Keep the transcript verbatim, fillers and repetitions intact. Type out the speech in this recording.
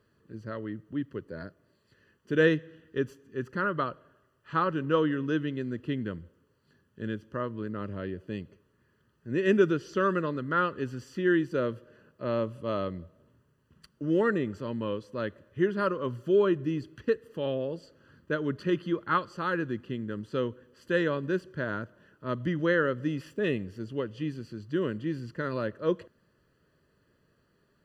is how we, we put that. Today, it's it's kind of about how to know you're living in the kingdom. And it's probably not how you think. And the end of the Sermon on the Mount is a series of, of um, warnings almost, like here's how to avoid these pitfalls that would take you outside of the kingdom. So stay on this path. Uh, beware of these things is what Jesus is doing. Jesus is kind of like, okay.